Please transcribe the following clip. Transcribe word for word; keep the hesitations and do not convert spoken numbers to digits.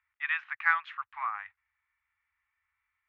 It is the Count's reply.